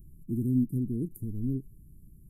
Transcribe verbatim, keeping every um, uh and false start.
이들은 결국 결혼을